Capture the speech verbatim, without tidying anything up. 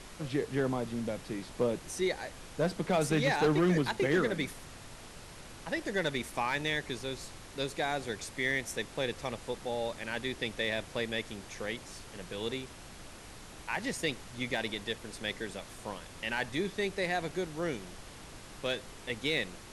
Je- Jeremiah Jean-Baptiste, but see, I, that's because see, they yeah, just their room was I think barren. They're gonna be, I think they're going to be fine there because those those guys are experienced. They've played a ton of football, and I do think they have playmaking traits and ability. I just think you got to get difference makers up front, and I do think they have a good room. But again,